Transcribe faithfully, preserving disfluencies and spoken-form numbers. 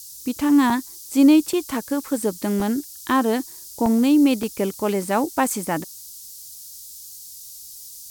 बिथाङा जिनैथि थाखो फोजोबदोंमोन आरो गंनै मेडिकेल कलेजाव बासिजादों।